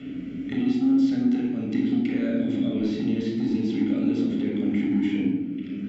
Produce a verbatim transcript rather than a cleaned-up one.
It is not centered on taking care of our senior citizens regardless of their contribution.